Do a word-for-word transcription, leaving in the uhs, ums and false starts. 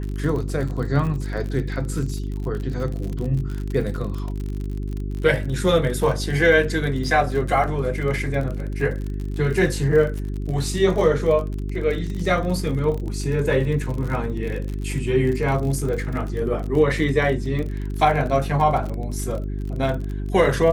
只有再扩张才对他自己或者对他的股东变得更好。对，你说的没错，其实这个你一下子就抓住了这个事件的本质，就这其实股息或者说这个一一家公司有没有股息，在一定程度上也取决于这家公司的成长阶段。如果是一家已经发展到天花板的公司，那或者说